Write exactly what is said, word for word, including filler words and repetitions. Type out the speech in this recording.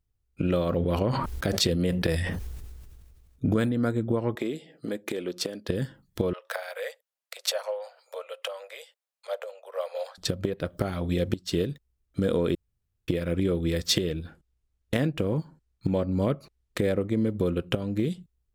loro woko ka ce mitte. Gweni ma gigwokogi me kelo cente pol kare gicako bolo tonggi ma dong guromo cabit apar wiye abicel me o pyeraryo wiye acel. Ento mot mot kerogi me bolo tonggi